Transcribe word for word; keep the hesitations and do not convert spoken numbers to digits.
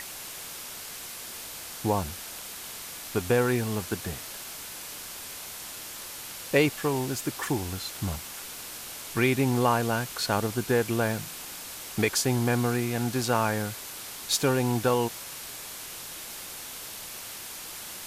one. The Burial of the Dead. April is the cruelest month, breeding lilacs out of the dead land, mixing memory and desire, stirring dull